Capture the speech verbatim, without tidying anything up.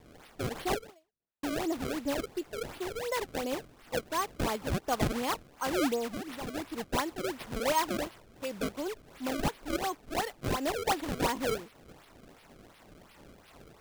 किती सुंदरपणे एका ताज्या तवरण्या आणि मोहक जागेत रूपांतरित झाले आहे हे बघून मला खरोखर आनंद झाला आहे.